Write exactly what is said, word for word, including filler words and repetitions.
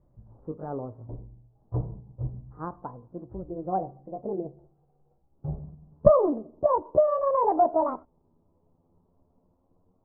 Fui pra loja. Rapaz, tudo por Deus, olha, fica tremendo. Pum! Pepino, botou lá.